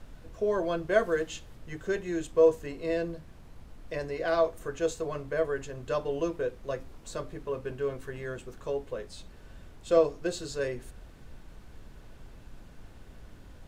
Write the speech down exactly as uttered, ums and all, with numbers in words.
pour one beverage, you could use both the in and the out for just the one beverage and double loop it like some people have been doing for years with cold plates. So this is a